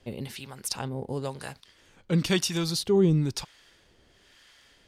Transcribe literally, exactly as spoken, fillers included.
in a few months' time or, or longer. And Katie, there was a story in the